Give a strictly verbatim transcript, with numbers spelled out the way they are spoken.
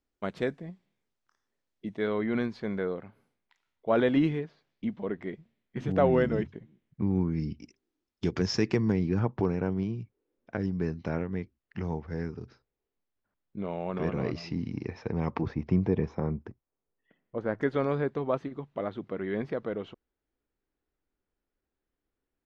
machete y te doy un encendedor. ¿Cuál eliges y por qué? Ese está bueno, Uy, ¿viste? uy. Yo pensé que me ibas a poner a mí a inventarme los objetos, No, no, pero no, ahí no. sí, esa me la pusiste interesante. O sea, es que son objetos básicos para la supervivencia, pero son